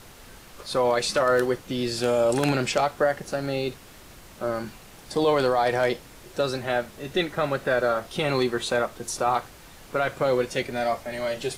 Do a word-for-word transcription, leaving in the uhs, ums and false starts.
So I started with these uh, aluminum shock brackets I made um, to lower the ride height. It doesn't have, it didn't come with that uh, cantilever setup that's stock, but I probably would have taken that off anyway. Just